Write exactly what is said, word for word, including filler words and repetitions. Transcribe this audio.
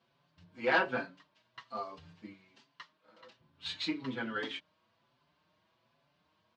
the advent of the uh, succeeding generation